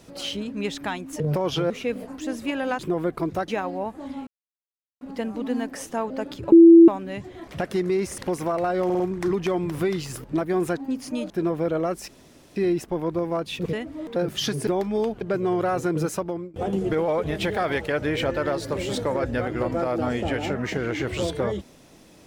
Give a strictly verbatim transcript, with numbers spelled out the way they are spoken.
Ci mieszkańcy, to, że się przez wiele lat nowy kontakt działo i ten budynek stał taki o***ony. Takie miejsca pozwalają ludziom wyjść, nawiązać nic nie nowe relacje i spowodować, że wszyscy w domu będą razem ze sobą. Było nieciekawie kiedyś, a teraz to wszystko ładnie wygląda, no i cieszymy się, że się wszystko